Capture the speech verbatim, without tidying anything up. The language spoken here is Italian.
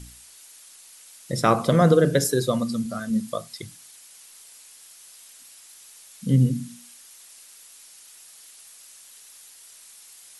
Esatto, ma dovrebbe essere su Amazon Prime, infatti. Mhm.